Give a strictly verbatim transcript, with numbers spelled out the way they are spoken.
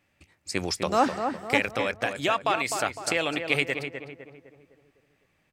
sivusto no, no, kertoo, että Japanissa siellä on nyt kehitetty